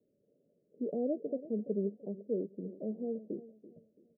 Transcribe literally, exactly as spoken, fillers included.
He added that the company's operations are healthy.